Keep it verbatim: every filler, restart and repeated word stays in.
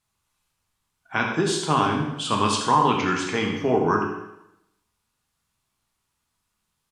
At this time, some astrologers came forward